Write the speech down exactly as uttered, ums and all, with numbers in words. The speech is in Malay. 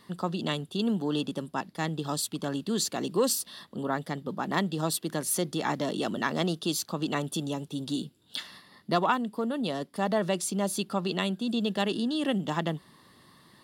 covid sembilan belas boleh ditempatkan di hospital itu sekaligus mengurangkan bebanan di hospital sedia ada yang menangani kes covid sembilan belas yang tinggi. Dakwaan kononnya kadar vaksinasi covid sembilan belas di negara ini rendah dan